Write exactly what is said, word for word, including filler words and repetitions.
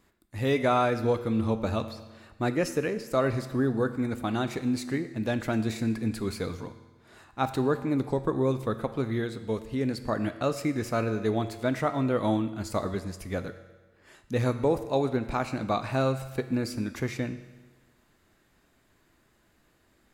Hey guys, welcome to Hope It Helps. My guest today started his career working in the financial industry and then transitioned into a sales role. After working in the corporate world for a couple of years, both he and his partner Elsie decided that they want to venture out on their own and start a business together. They have both always been passionate about health, fitness, and nutrition.